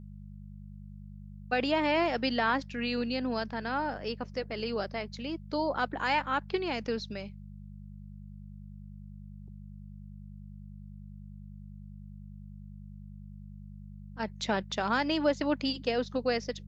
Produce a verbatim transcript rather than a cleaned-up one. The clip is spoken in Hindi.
बढ़िया है। अभी लास्ट रियूनियन हुआ था ना, एक हफ्ते पहले ही हुआ था एक्चुअली। तो आप आया, आप क्यों नहीं आए थे उसमें? अच्छा अच्छा, हाँ नहीं वैसे वो ठीक है, उसको कोई ऐसा